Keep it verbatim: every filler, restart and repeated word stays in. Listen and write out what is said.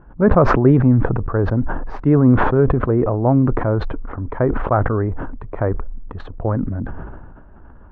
Let us leave him for the present, stealing furtively along the coast from Cape Flattery to Cape Disappointment.